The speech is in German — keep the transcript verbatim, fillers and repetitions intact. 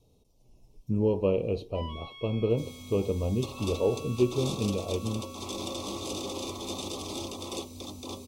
Nur weil es beim Nachbarn brennt, sollte man nicht die Rauchentwicklung in der eigenen